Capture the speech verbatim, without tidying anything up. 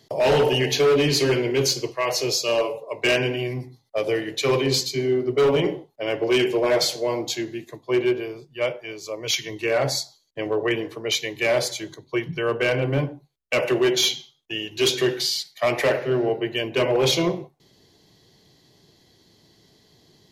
All of the utilities are in the midst of the process of abandoning uh, their utilities to the building. And I believe the last one to be completed is, yet is uh, Michigan Gas. And we're waiting for Michigan Gas to complete their abandonment, after which the district's contractor will begin demolition.